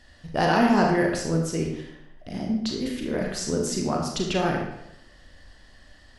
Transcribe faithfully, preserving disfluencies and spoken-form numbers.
That I have, Your Excellency, and if Your Excellency wants to try